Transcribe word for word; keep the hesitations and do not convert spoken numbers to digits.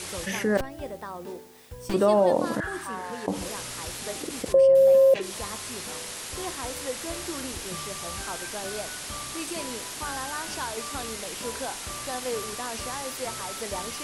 走上专业的道路。学习绘画不仅可以培养孩子的艺术审美，增加技能，对孩子的专注力也是很好的锻炼。推荐你哗啦啦少儿创意美术课，专为五到十二岁孩子量身